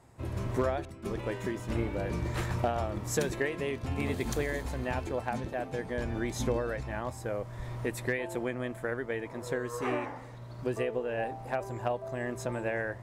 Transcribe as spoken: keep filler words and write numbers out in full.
brush. It looked like trees to me, but um, so it's great. They needed to clear it, some natural habitat they're going to restore right now, so it's great. It's a win-win for everybody. The Conservancy was able to have some help clearing some of their